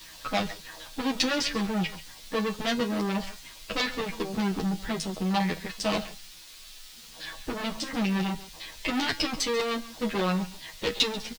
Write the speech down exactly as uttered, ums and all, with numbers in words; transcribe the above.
Christ, we rejoice for her, but was nevertheless carefully subdued in the presence of Margaret herself. But my dear madam, could not conceal the joy that she was